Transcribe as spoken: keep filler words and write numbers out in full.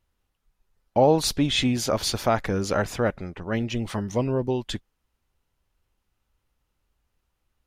All species of sifakas are threatened, ranging from vulnerable to